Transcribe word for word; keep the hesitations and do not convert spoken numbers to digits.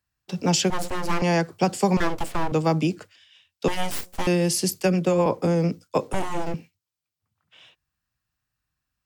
nasze rozwiązania jak platforma antyfraudowa B I K. To jest system do